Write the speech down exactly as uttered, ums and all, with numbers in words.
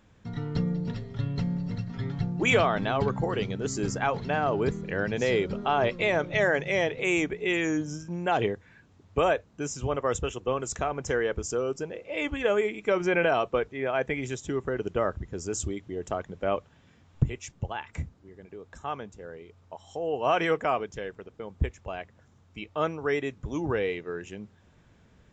We are now recording, and this is Out Now with Aaron and Abe. I am Aaron, and Abe is not here. But this is one of our special bonus commentary episodes, and Abe, you know, he, he comes in and out. But, you know, I think he's just too afraid of the dark, because this week we are talking about Pitch Black. We are going to do a commentary, a whole audio commentary for the film Pitch Black, the unrated Blu-ray version.